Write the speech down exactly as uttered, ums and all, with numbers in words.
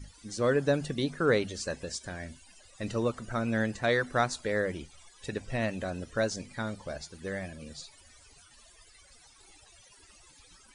exhorted them to be courageous at this time, and to look upon their entire prosperity to depend on the present conquest of their enemies.